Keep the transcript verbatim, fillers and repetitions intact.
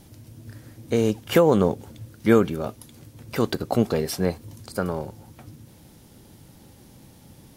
えー、今日の料理は、今日というか今回ですね、ちょっとあの、